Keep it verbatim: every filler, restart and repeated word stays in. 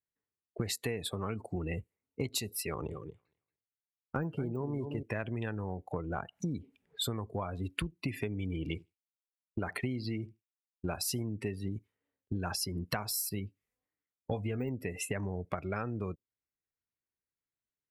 Queste sono alcune eccezioni. Anche i nomi che terminano con la I sono quasi tutti femminili. La crisi, la sintesi, la sintassi. Ovviamente stiamo parlando